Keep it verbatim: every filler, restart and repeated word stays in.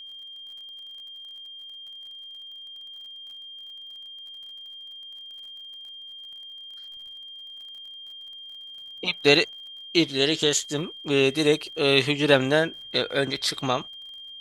İpleri ipleri kestim. Ee, direkt e, hücremden e, önce çıkmam.